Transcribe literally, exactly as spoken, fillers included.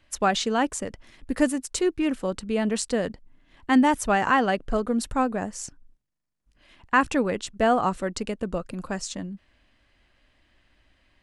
That's why she likes it, because it's too beautiful to be understood. And that's why I like Pilgrim's Progress." After which Belle offered to get the book in question.